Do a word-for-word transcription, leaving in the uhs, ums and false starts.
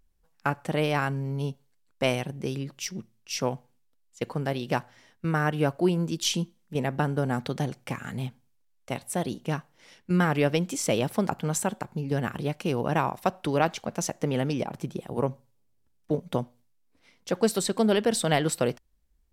A tre anni perde il ciuccio. Seconda riga. Mario a quindici viene abbandonato dal cane. Terza riga. Mario a ventisei ha fondato una startup milionaria che ora fattura cinquantasette mila miliardi di euro. Punto. Cioè questo secondo le persone è lo storytelling.